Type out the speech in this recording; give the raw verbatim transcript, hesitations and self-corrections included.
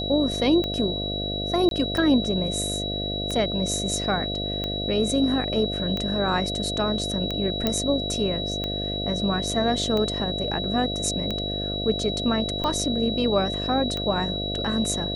"Oh, thank you, thank you kindly, miss," said Missus Hurt, raising her apron to her eyes to staunch some irrepressible tears, as Marcella showed her the advertisement, which it might possibly be worth Herd's while to answer.